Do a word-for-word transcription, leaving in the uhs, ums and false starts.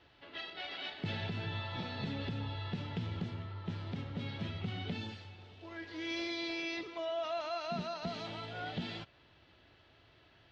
울지 마.